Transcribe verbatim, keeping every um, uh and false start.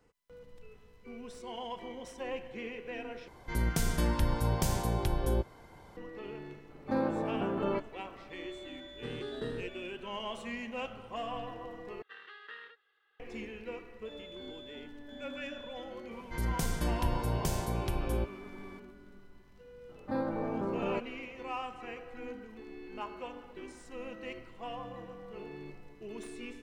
Où s'en vont ces gais bergers? Nous allons voir Jésus-Christ, et dedans une grotte. Est-il le petit nouveau-né? Le verrons-nous ensemble? Pour venir avec nous, Marcotte se décrotte aussi.